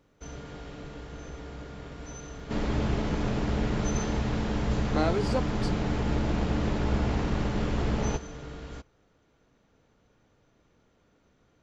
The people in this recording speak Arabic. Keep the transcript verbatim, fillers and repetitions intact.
ما بالضبط.